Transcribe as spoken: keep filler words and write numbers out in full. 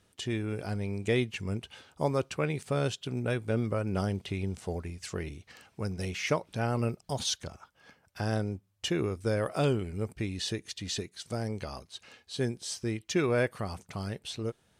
to an engagement on the twenty-first of November nineteen forty-three, when they shot down an Oscar and two of their own P sixty-six Vanguards, since the two aircraft types look